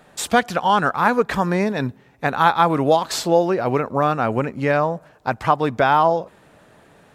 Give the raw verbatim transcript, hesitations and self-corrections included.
expected honor, I would come in and, and I, I would walk slowly. I wouldn't run. I wouldn't yell. I'd probably bow.